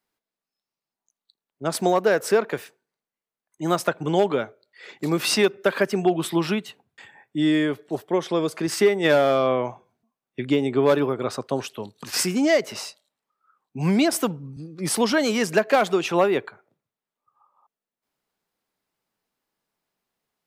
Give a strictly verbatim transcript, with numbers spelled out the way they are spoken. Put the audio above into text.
У нас молодая церковь, и нас так много, и мы все так хотим Богу служить. И в прошлое воскресенье Евгений говорил как раз о том, что присоединяйтесь. Место и служение есть для каждого человека.